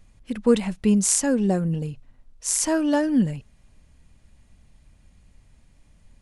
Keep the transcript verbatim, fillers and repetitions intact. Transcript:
It would have been so lonely, so lonely.